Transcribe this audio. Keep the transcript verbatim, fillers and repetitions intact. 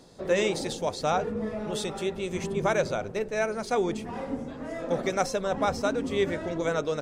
Tem se esforçado no sentido de investir em várias áreas, dentre elas na saúde. Porque na semana passada eu tive com o governador